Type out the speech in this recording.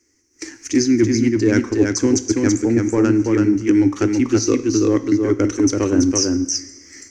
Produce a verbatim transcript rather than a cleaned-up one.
Auf diesem Gebiet der Korruptionsbekämpfung fordern die Demokratiebesorgten Bürger Transparenz.